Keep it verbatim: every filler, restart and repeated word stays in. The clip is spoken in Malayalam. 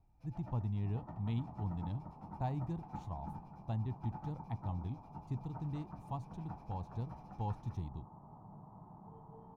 രണ്ടായിരത്തി പതിനേഴ് മെയ് ഒന്നിന് ടൈഗർ ഷ്രോഫ് തന്റെ ട്വിറ്റർ അക്കൗണ്ടിൽ ചിത്രത്തിന്റെ ഫസ്റ്റ് ലുക്ക് പോസ്റ്റർ പോസ്റ്റ് ചെയ്തു.